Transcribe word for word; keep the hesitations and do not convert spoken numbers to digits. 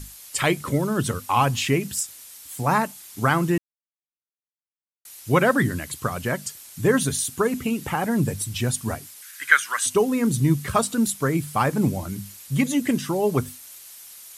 Tight corners or odd shapes? Flat, rounded? Whatever your next project, there's a spray paint pattern that's just right. Because Rust-Oleum's new Custom Spray five in one gives you control with